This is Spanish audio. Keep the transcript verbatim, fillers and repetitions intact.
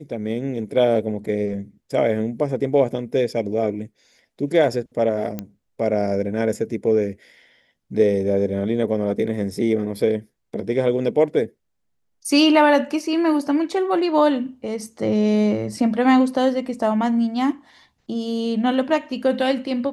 Y también entra como que, ¿sabes? Es un pasatiempo bastante saludable. ¿Tú qué haces para, para drenar ese tipo de, de, de adrenalina cuando la tienes encima? No sé. ¿Practicas algún deporte? Sí, la verdad que sí, me gusta mucho el voleibol. Este, siempre me ha gustado desde que estaba más niña y no lo practico todo el tiempo